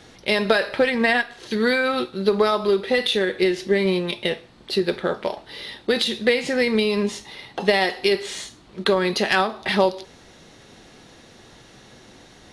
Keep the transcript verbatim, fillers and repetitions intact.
And but putting that through the well blue picture is bringing it to the purple, which basically means that it's going to out help